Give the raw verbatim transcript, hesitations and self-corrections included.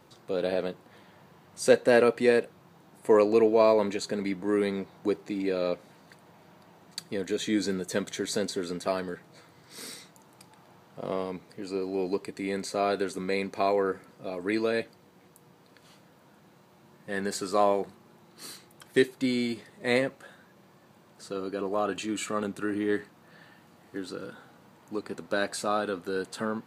but I haven't set that up yet. For a little while I'm just going to be brewing with the uh, you know, just using the temperature sensors and timer. Um, here's a little look at the inside. There's the main power uh, relay, and this is all fifty amp, so we've got a lot of juice running through here. Here's a look at the back side of the term